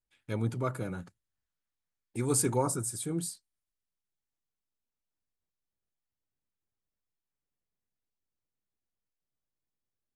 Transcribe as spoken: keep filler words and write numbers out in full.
É muito bacana. E você gosta desses filmes?